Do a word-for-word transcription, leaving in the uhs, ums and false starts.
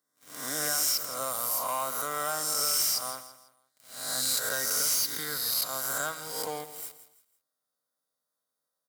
Yes, the Father and the Son, and the Spirit of them both.